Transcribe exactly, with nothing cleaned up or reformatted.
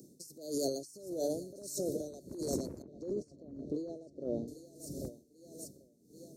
Es veia la seua ombra sobre la pila de cabdells que omplia la proa.